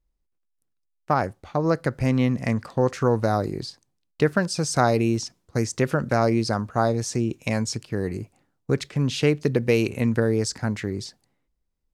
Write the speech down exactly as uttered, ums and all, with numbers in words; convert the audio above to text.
Five, public opinion and cultural values. Different societies place different values on privacy and security, which can shape the debate in various countries.